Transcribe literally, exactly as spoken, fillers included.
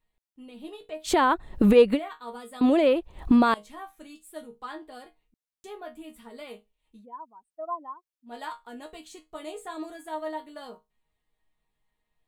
नेहमीपेक्षा वेगळ्या आवाजामुळे माझ्या फ्रीजचं रूपांतर डीजेमध्ये झालंय या वास्तवाला मला अनपेक्षितपणे सामोरं जावं लागलं.